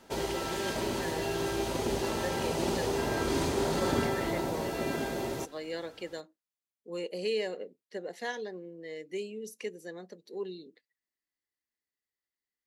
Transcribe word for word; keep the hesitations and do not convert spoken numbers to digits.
صغيّرة كده، وهي بتبقى فعلًا day use كده زي ما أنت بتقول.